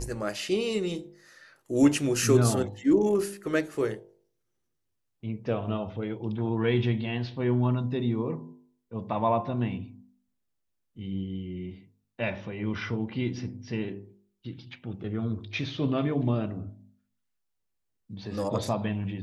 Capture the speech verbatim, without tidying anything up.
the Machine, o último show do Sonic Não. Youth, como é que foi? Então, não, foi o do Rage Against foi um ano anterior. Eu tava lá também. E é, foi o show que, cê- cê- que, que, tipo, teve um tsunami humano. Não sei se você ficou Nossa, sabendo disso.